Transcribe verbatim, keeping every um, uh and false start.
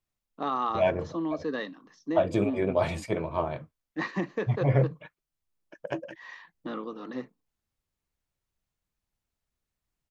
ああ、その世代なんですね。はい、自分で言うのもあれですけども、はい。なるほどね。